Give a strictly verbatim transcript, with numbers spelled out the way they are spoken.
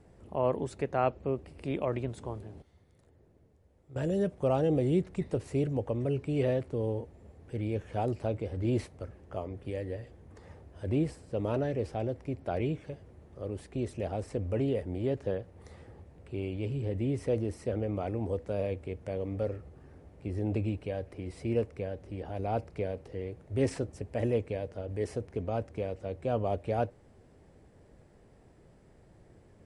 और उस किताब की ऑडियंस कौन है? मैंने जब कुरान मजीद की तफसीर मुकम्मल की है तो फिर ये ख्याल था कि हदीस पर काम किया जाए। हदीस ज़माना रिसालत की तारीख़ है और उसकी इस लिहाज से बड़ी अहमियत है कि यही हदीस है जिससे हमें मालूम होता है कि पैगंबर की ज़िंदगी क्या थी, सीरत क्या थी, हालात क्या थे, बेसत से पहले क्या था, बेसत के बाद क्या था, क्या वाक़यात